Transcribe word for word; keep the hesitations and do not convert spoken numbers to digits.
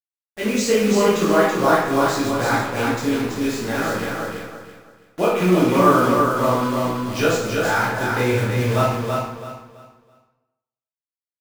And you say you wanted to write black voices back into this narrative. What can we learn from just the fact that they have been left?